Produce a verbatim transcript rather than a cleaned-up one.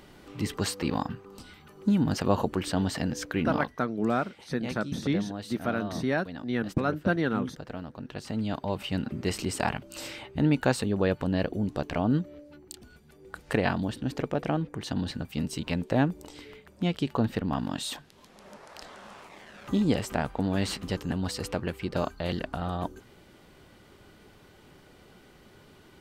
dispositiu. I més abajo pulsamos en Screen Lock. Rectangular, sense absis, diferenciat, uh, bueno, ni en planta ni en alza. Patrón o contraseña, opción deslizar. En mi caso yo voy a poner un patrón. Creamos nuestro patrón, pulsamos en opción siguiente y aquí confirmamos. Y ya está, como es, ya tenemos establecido el uh,